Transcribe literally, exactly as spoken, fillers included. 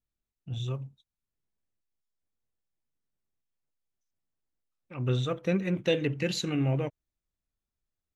بالظبط. بالظبط، انت انت اللي بترسم الموضوع.